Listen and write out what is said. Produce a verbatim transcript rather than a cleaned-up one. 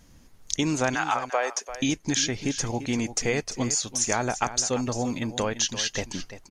In seiner Arbeit "Ethnische Heterogenität und soziale Absonderung in deutschen Städten.